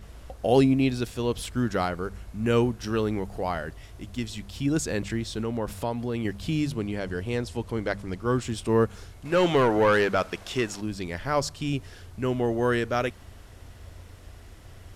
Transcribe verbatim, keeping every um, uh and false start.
All you need is a Phillips screwdriver, no drilling required. It gives you keyless entry, so no more fumbling your keys when you have your hands full coming back from the grocery store. No more worry about the kids losing a house key. No more worry about it.